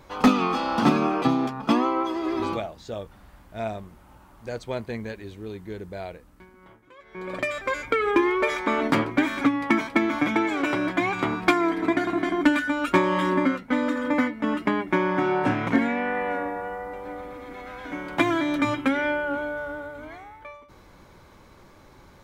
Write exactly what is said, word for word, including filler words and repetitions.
as well. So um, that's one thing that is really good about it.